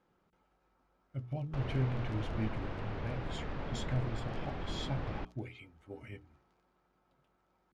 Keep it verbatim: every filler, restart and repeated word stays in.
Upon returning to his bedroom, Max discovers a hot supper waiting for him.